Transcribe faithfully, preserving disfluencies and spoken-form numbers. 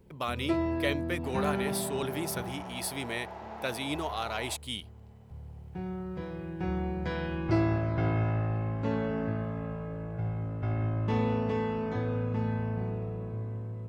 بانی کیمپے گوڑا نے سولہویں صدی عیسوی میں تزئین و آرائش کی۔